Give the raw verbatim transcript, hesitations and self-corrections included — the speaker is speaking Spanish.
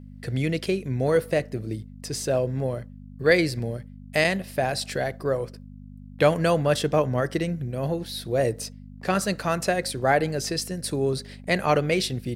communicate more effectively to sell more, raise more, and fast-track growth. Don't know much about marketing? No sweat. Constant Contact's writing assistant tools and automation features